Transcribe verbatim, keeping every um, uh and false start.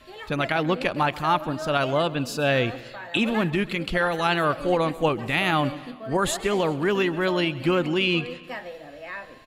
And like I look at my conference that I love and say, even when Duke and Carolina are quote unquote down, we're still a really, really good league.